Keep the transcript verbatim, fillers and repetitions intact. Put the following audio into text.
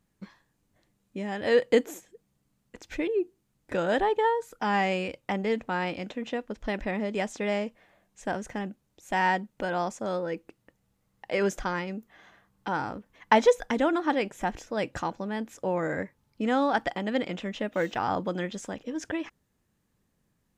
Yeah, it, it's it's pretty good, I guess. I ended my internship with Planned Parenthood yesterday, so that was kind of sad, but also like it was time. Um, I just I don't know how to accept like compliments or you know at the end of an internship or a job when they're just like it was great.